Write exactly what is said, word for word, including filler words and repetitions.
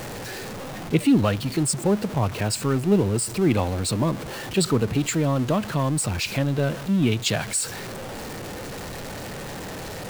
If you like, you can support the podcast for as little as three dollars a month. Just go to patreon.com slash Canada EHX.